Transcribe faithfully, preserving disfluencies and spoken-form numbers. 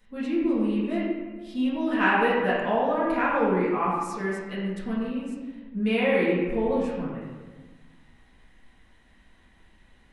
Would you believe it? He will have it that all our cavalry officers in the twenties married Polish women.